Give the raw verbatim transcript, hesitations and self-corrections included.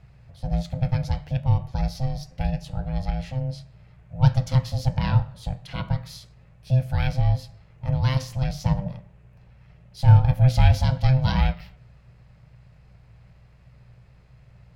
So these can be things like people, places, dates, organizations, what the text is about, so topics, key phrases, and lastly, sentiment. So if we say something like,